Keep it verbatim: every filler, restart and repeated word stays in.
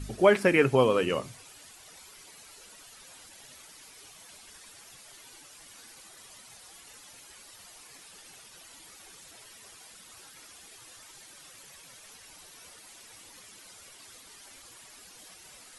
¿Cuál sería el juego de Joan?